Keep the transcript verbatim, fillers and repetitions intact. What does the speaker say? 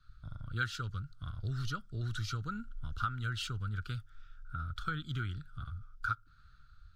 어, 열 시 오 분 어, 오후죠. 오후 두 시 오 분, 어, 밤 열 시 오 분 이렇게 어, 토요일, 일요일 어, 각